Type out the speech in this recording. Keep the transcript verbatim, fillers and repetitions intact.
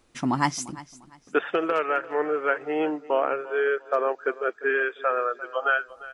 شما هستیم. بسم الله الرحمن الرحیم. با عرض سلام خدمت شنوندگان عزیز.